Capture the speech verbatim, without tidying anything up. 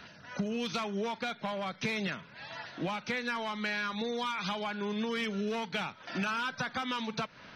kuuza uoga kwa Wakenya. Wakenya wameamua hawanunui uoga, na hata kama muta